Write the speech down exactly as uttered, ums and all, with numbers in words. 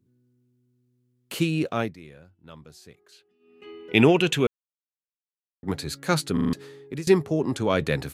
Key idea number six. In order to pragmatist customers, it is important to identify